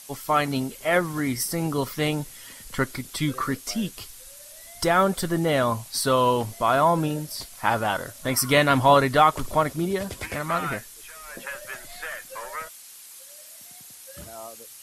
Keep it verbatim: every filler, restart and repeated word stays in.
finding every single thing to, to critique down to the nail. So by all means, have at her. Thanks again. I'm Holiday Doc with Quantic Media, and I'm out of here.